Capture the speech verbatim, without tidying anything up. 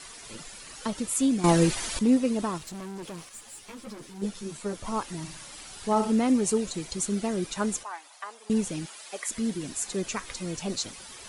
I could see Mary moving about among the guests, evidently looking for a partner, while the men resorted to some very transparent and amusing expedients to attract her attention.